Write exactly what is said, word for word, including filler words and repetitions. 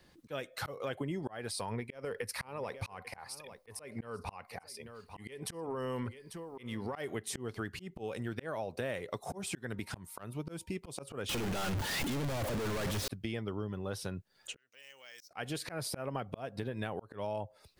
like co- like when you write a song together, it's kind of like podcasting. Like it's like nerd podcasting. You get into a room and you write with two or three people, and you're there all day. Of course, you're going to become friends with those people. So that's what I should have done, even though if I did write just to be in the room and listen. True. But anyways, I just kind of sat on my butt, didn't network at all.